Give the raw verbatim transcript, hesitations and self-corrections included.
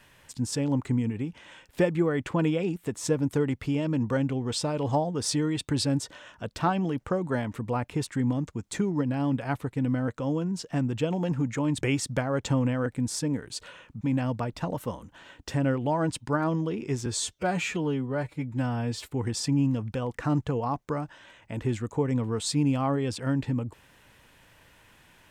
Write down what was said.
Salem community. February twenty-eighth at seven thirty p.m. in Brendel Recital Hall, the series presents a timely program for Black History Month with two renowned African Americans and the gentleman who joins bass baritone American singers. Me now by telephone. Tenor Lawrence Brownlee is especially recognized for his singing of bel canto opera, and his recording of Rossini arias earned him a